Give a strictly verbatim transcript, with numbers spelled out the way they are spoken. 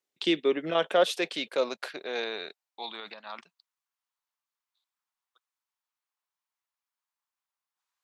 Ki bölümler kaç dakikalık eee, oluyor genelde?